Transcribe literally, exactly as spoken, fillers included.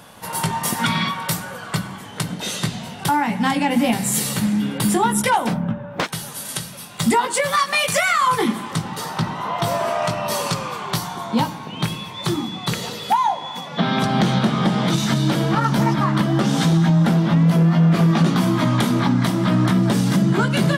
All right, now you gotta dance. So let's go. Don't you let me down. Yep. Looking good.